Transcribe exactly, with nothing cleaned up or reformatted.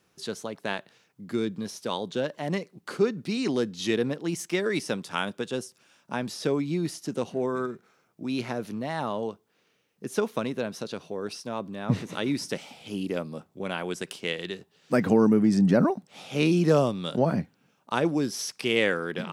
It's just like that good nostalgia, and it could be legitimately scary sometimes, but just I'm so used to the horror we have now. It's so funny that I'm such a horror snob now, because I used to hate them when I was a kid. Like horror movies in general? Hate them. Why? I was scared.